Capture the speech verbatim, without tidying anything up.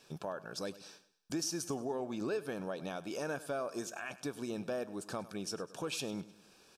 partners. Like, this is the world we live in right now. The N F L is actively in bed with companies that are pushing